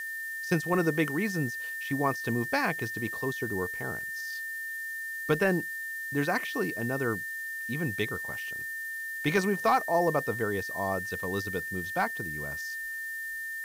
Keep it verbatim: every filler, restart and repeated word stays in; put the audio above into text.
since one of the big reasons she wants to move back is to be closer to her parents. But then there's actually another even bigger question, because we've thought all about the various odds if Elizabeth moves back to the U S.